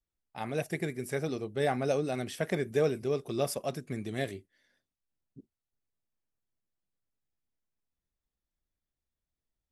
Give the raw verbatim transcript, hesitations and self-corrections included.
عمال افتكر الجنسيات الاوروبيه، عمال اقول انا مش فاكر الدول، الدول كلها سقطت من دماغي.